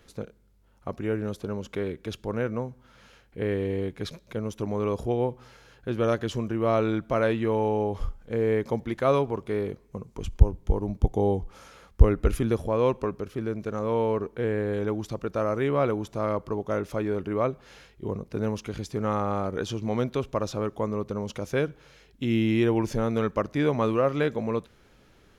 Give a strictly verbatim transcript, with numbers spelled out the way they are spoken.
a priori nos tenemos que, que exponer, ¿no? Eh, que es que es nuestro modelo de juego. Es verdad que es un rival para ello eh, complicado porque, bueno, pues por, por un poco por el perfil de jugador, por el perfil de entrenador, eh, le gusta apretar arriba, le gusta provocar el fallo del rival y bueno, tendremos que gestionar esos momentos para saber cuándo lo tenemos que hacer y ir evolucionando en el partido, madurarle como lo